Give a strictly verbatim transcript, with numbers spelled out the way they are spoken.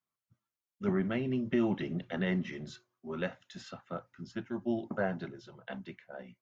The remaining building and engines were left to suffer considerable vandalism and decay.